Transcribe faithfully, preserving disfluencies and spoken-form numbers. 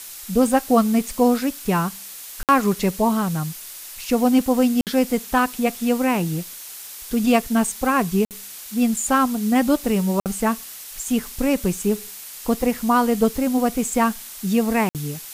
до законницького життя, кажучи поганам, що вони повинні жити так, як євреї, тоді як насправді він сам не дотримувався всіх приписів, котрих мали дотримуватися євреї.